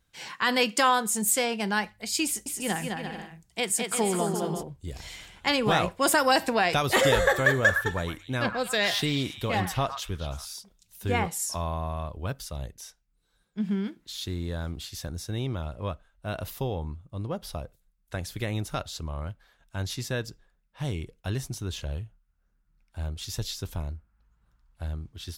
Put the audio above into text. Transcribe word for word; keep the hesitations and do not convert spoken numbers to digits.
And they dance and sing, and like she's, you know, you know, you know it's a it's cool ensemble. Yeah. Anyway, well, was that worth the wait? That was yeah, very worth the wait. Now, was it? She got yeah. in touch with us through yes. our website. Mm-hmm. She um, she sent us an email, well, uh, a form on the website. Thanks for getting in touch, Samara. And she said, "Hey, I listened to the show." Um, she said she's a fan, um, which is